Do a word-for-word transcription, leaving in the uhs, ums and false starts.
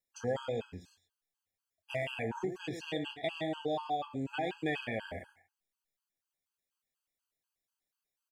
was a Lucasfilm analog nightmare.